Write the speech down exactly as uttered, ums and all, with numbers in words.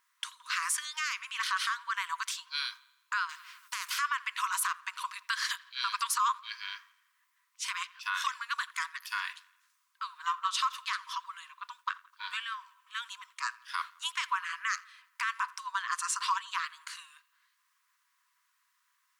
ถูกหาซื้อง่ายไม่มีราคาค้างวันไหนเราก็ทิ้งเออแต่ถ้ามันเป็นโทรศัพท์เป็นคอมพิวเตอร์เราก็ต้องซ่อมใช่ไหมคนมันก็เหมือนกันใช่เออเราเราชอบทุกอย่างของเขาหมดเลยเราก็ต้องปรับด้วยเรื่องเรื่องนี้เหมือนกันยิ่งไปกว่านั้นน่ะการปรับตัวมันอาจจะสะท้อนอีกอย่างหนึ่งคือ